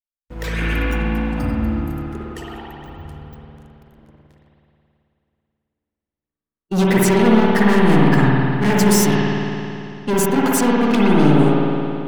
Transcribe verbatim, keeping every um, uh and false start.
Екатерина Кононенко, продюсер. Инструкция по применению.